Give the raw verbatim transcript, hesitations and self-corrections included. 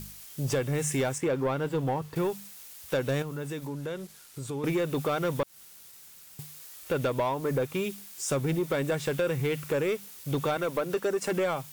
जॾहिं सियासी अॻवान जो मौत थियो तॾहिं हुन जे गुंडनि ज़ोरीअ दुकान त दबाव में ॾकी सभिनी पंहिंजा शटर हेठि करे दुकान बंदि करे छॾिया।